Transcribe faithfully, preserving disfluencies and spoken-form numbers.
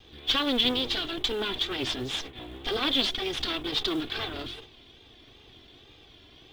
challenging each other to match races. The largest they established on the Curragh